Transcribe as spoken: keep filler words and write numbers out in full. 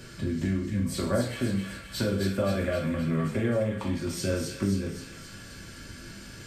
to do insurrection, so they thought they had him under a barrel. Jesus says, prove it.